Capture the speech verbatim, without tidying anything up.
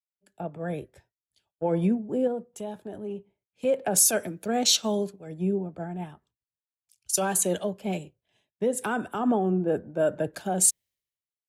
a break, or you will definitely hit a certain threshold where you will burn out. So I said, okay, this I'm I'm on the the the cusp